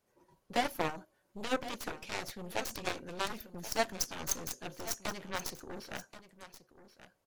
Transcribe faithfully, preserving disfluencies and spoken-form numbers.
Therefore, nobody took care to investigate the life and the circumstances of this enigmatic author.